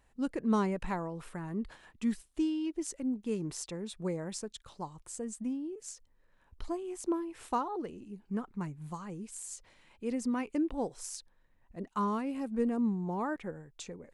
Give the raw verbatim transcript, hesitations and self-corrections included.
Look at my apparel, friend. Do thieves and gamesters wear such cloths as these? Play is my folly, not my vice. It is my impulse, and I have been a martyr to it.